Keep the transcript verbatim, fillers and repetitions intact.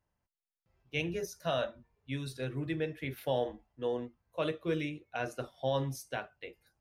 Genghis Khan used a rudimentary form known colloquially as the Horns tactic.